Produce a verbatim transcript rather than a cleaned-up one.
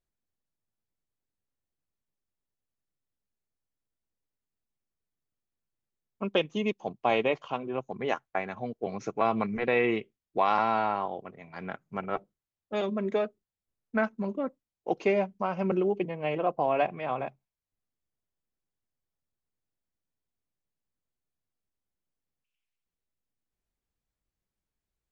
มันเป็นที่ที่ผมไปได้ครั้งเดียวแล้วผมไม่อยากไปนะฮ่องกงรู้สึกว่ามันไม่ได้ว้าวมันอย่างนั้นอ่ะมันก็เออมันก็นะมันก็โอเคมาให้มันรู้ว่าเป็นยังไงแล้วก็พอแล้วไม่เอาแล้ว